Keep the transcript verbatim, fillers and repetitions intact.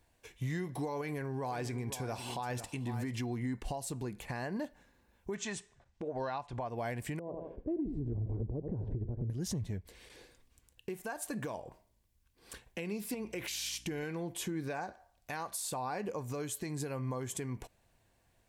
You growing and rising and into rising the highest into the individual highest. you possibly can, which is what we're after, by the way. And if you're not, maybe this is the wrong fucking podcast for you to fucking be listening to. If that's the goal, anything external to that, outside of those things that are most important,